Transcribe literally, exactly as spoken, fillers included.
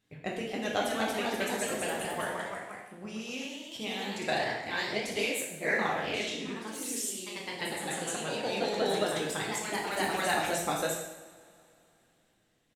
And thinking that that's going to make the business open up and work. We can do better. And in today's very modern age, you have to see and somebody multiple times for that process